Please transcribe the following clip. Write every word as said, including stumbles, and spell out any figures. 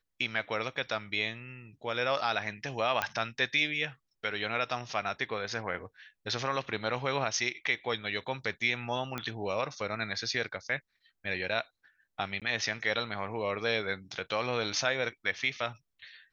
Y me acuerdo que también, ¿cuál era? A la gente jugaba bastante tibia, pero yo no era tan fanático de ese juego. Esos fueron los primeros juegos así que cuando yo competí en modo multijugador fueron en ese cibercafé. Mira, yo era, a mí me decían que era el mejor jugador de, de entre todos los del cyber, de FIFA.